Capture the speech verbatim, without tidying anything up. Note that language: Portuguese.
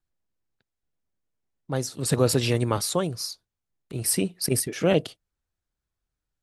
Mas você gosta de animações em si, sem ser o Shrek?